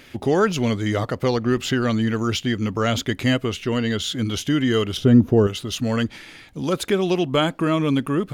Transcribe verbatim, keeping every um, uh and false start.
Chords, one of the a cappella groups here on the University of Nebraska campus, joining us in the studio to sing for us this morning. Let's get a little background on the group.